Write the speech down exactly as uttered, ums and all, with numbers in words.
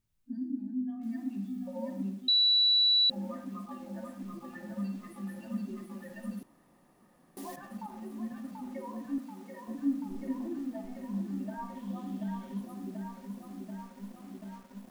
Uhum, não, realmente, não, realmente.